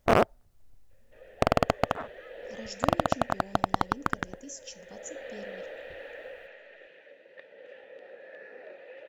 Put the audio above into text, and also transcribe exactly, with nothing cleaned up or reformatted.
рожденный чемпионом новинка две тысячи двадцать первый